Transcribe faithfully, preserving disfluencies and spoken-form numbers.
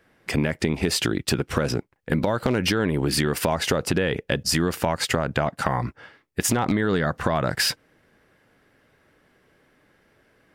connecting history to the present. Embark on a journey with Zero Foxtrot today at zero foxtrot dot com. It's not merely our products.